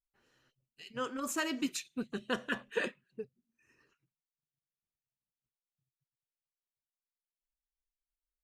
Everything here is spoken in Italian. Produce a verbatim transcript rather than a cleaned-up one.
Eh, no- non sarebbe giu-